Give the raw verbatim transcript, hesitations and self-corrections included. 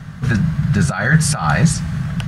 the desired size.